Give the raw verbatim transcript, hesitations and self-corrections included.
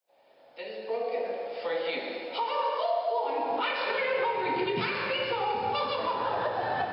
that is broken for you.